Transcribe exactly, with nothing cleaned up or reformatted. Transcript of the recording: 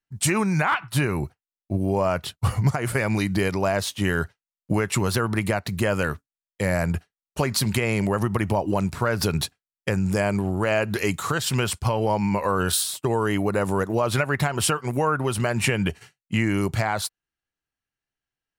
do not do what my family did last year, which was everybody got together and played some game where everybody bought one present and then read a Christmas poem or a story, whatever it was. And every time a certain word was mentioned, you passed